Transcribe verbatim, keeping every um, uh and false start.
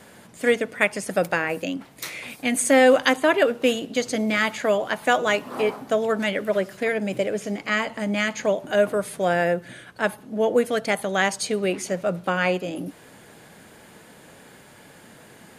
through the practice of abiding. And so I thought it would be just a natural, I felt like it, the Lord made it really clear to me that it was an, a natural overflow of what we've looked at the last two weeks of abiding.